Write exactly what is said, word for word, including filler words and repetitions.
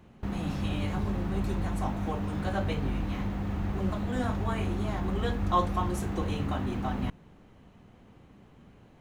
แหมถ้ามึงไม่ทิ้งทั้งสองคนมึงก็จะเป็นอย่างเงี้ยมึงต้องเลือกเว้ยแย่มึงเลือกเอาความรู้สึกตัวเองก่อนดีตอนเนี้ย